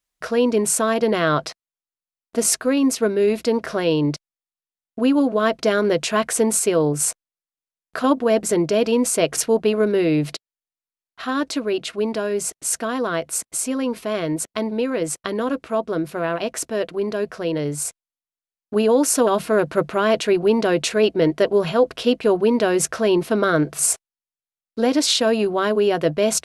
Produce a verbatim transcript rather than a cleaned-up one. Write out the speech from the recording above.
cleaned inside and out. The screens removed and cleaned. We will wipe down the tracks and sills. Cobwebs and dead insects will be removed. Hard-to-reach windows, skylights, ceiling fans, and mirrors are not a problem for our expert window cleaners. We also offer a proprietary window treatment that will help keep your windows clean for months. Let us show you why we are the best